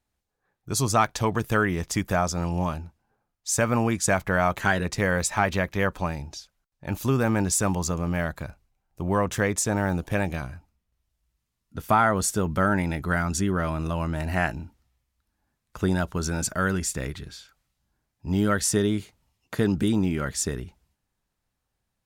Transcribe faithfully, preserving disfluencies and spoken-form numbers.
This was October thirtieth, two thousand one, seven weeks after al-Qaeda terrorists hijacked airplanes and flew them into symbols of America, the World Trade Center and the Pentagon. The fire was still burning at Ground Zero in Lower Manhattan. Cleanup was in its early stages. New York City couldn't be New York City.